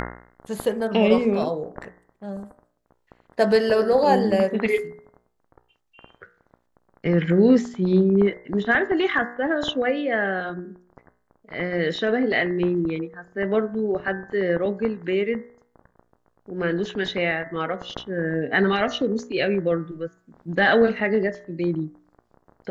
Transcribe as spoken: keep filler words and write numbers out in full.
في سن المراهقة ايوه. او كده. آه. طب اللغة الروسي؟ الروسي مش عارفة ليه حاساها شوية آه، شبه الألماني، يعني حاساه برضو حد راجل بارد وما عندوش مشاعر. معرفش آه، أنا معرفش روسي قوي برضو، بس ده أول حاجة جت في بالي.